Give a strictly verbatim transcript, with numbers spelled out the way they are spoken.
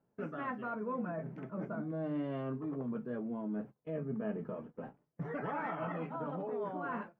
Smash Bobby Womack. Oh, sorry. Man, we went with that woman. Everybody called it clap. Wow. I mean, the whole clap.